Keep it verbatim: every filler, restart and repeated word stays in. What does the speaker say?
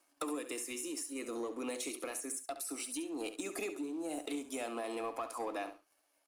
В этой связи следовало бы начать процесс обсуждения и укрепления регионального подхода.